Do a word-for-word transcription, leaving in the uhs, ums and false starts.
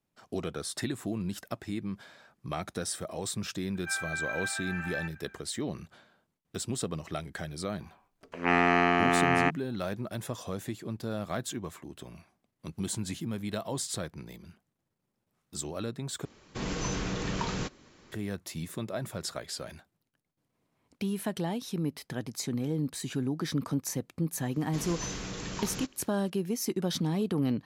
oder das Telefon nicht abheben, mag das für Außenstehende zwar so aussehen wie eine Depression, es muss aber noch lange keine sein. Hochsensible leiden einfach häufig unter Reizüberflutung und müssen sich immer wieder Auszeiten nehmen. So allerdings können sie kreativ und einfallsreich sein. Die Vergleiche mit traditionellen psychologischen Konzepten zeigen also, es gibt zwar gewisse Überschneidungen,